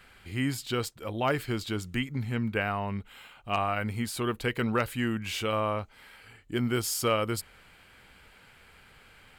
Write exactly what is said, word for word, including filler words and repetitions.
He's just, life has just beaten him down, uh, and he's sort of taken refuge uh, in this uh, this